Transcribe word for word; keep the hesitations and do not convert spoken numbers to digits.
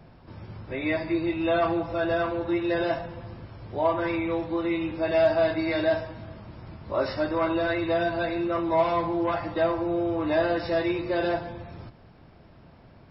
من يهده الله فلا مضل له ومن يضلل فلا هادي له، وأشهد أن لا إله إلا الله وحده لا شريك له